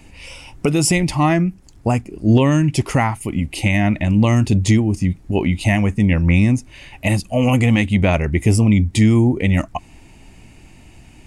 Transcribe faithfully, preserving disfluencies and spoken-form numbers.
But at the same time, like, learn to craft what you can and learn to do with you what you can within your means, and it's only going to make you better, because when you do and you're